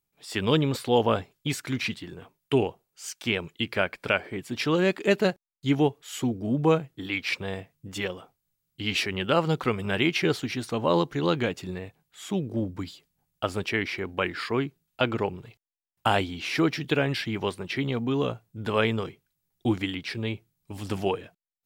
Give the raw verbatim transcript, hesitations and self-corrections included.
Синоним слова «исключительно». То, с кем и как трахается человек, это его сугубо личное дело. Еще недавно, кроме наречия, существовало прилагательное «сугубый», означающее «большой», «огромный». А еще чуть раньше его значение было двойной, увеличенный вдвое.